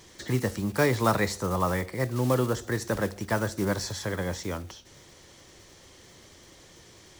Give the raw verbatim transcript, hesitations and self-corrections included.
Escrita finca és la resta de la d'aquest número després de practicades diverses segregacions.